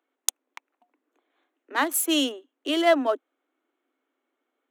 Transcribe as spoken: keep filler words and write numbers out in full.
Masi ile mo